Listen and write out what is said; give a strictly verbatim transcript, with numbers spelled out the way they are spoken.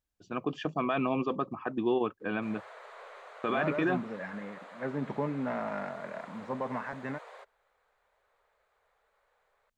بس انا كنت افهم بقى ان هو مظبط مع حد جوه الكلام ده. لا فبعد كده لازم يعني لازم تكون آه، مظبط مع حد هناك.